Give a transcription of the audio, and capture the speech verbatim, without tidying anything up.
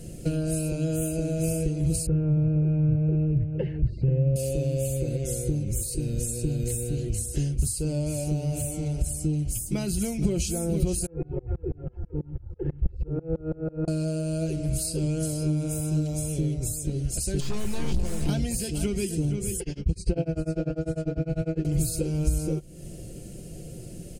مظلوم کشتن تو اصلا شعر نمیکنم، همین ذکر رو بگیم.